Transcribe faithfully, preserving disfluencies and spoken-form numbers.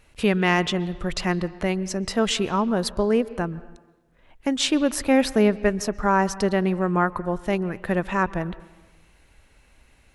He imagined and pretended things until she almost believed them, and she would scarcely have been surprised at any remarkable thing that could have happened.